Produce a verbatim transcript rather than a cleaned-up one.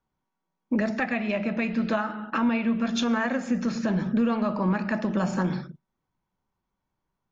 Gertakariak epaituta hamahiru pertsona erre zituzten Durangoko merkatu plazan.